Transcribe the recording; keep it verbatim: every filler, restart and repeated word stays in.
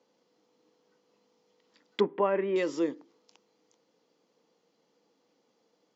тупорезы